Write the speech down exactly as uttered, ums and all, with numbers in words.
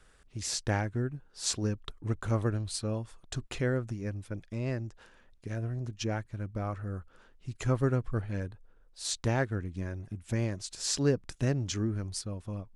He staggered, slipped, recovered himself, took care of the infant, and, gathering the jacket about her, he covered up her head, staggered again, advanced, slipped, then drew himself up.